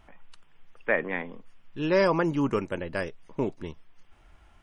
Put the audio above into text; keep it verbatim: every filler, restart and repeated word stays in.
แต่ใหญ่แล้วมันอยู่ดนปานใดได้รูปนี่